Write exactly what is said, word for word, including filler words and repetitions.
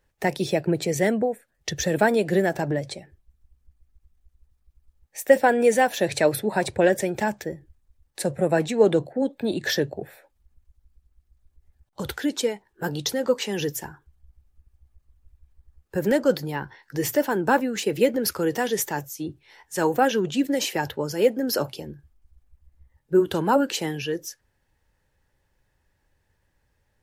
takich jak mycie zębów czy przerwanie gry na tablecie. Stefan nie zawsze chciał słuchać poleceń taty, co prowadziło do kłótni i krzyków. Odkrycie magicznego księżyca. Pewnego dnia, gdy Stefan bawił się w jednym z korytarzy stacji, zauważył dziwne światło za jednym z okien. Był to mały księżyc,